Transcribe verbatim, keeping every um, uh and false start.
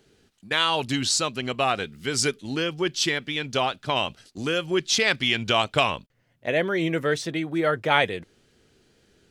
Now do something about it. Visit live with champion dot com. live with champion dot com. At Emory University, we are guided